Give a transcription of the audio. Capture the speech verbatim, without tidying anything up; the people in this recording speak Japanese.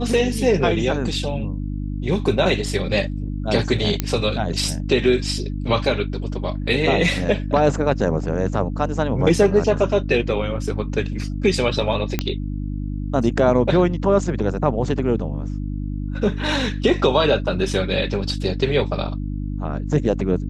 の先生のリアクション、良くないですよね。逆に、その、知ってるし、わかるって言葉。ええ。バイアスかかっちゃいますよね。多分、患者さんにもめちゃくちゃかかってると思いますよ、本当に。びっくりしましたもん、あの時。なんで一回、あの、病院に問い合わせてみてください。多分教えてくれると思います。結構前だったんですよね。でもちょっとやってみようかな。はい。ぜひやってください。